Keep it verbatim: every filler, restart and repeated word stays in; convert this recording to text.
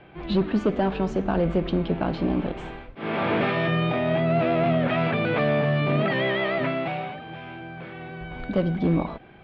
J'ai plus été influencée par Led Zeppelin que par Jimi Hendrix. David Gilmour.